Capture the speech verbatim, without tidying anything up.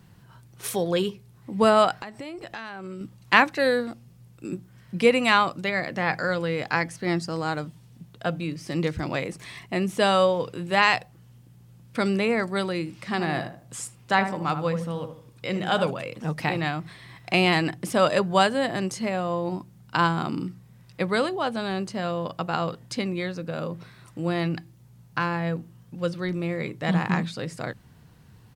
fully? Well, I think um, after getting out there that early, I experienced a lot of abuse in different ways. And so that, from there, really kind of stifled my voice in other ways. Okay. You know? And so it wasn't until, um, it really wasn't until about ten years ago when I was remarried that mm-hmm. I actually started